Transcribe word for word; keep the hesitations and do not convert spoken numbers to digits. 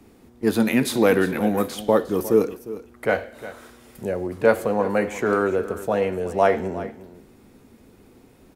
is an insulator and it won't let the spark go through it. Okay. Yeah, we definitely want to make sure that the flame is light and light.